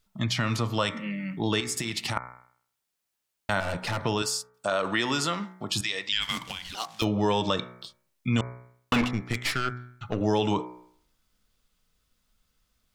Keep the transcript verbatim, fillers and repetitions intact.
in terms of like mm. late stage cap- uh, capitalist uh, realism, which is the idea of like the world, like no one can picture a world